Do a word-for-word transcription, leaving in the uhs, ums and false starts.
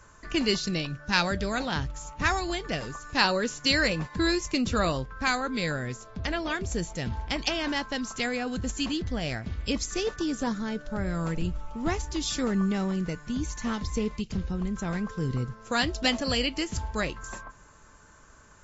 conditioning, power door locks, power windows, power steering, cruise control, power mirrors, an alarm system, an A M F M stereo with a C D player. If safety is a high priority, rest assured knowing that these top safety components are included: front ventilated disc brakes,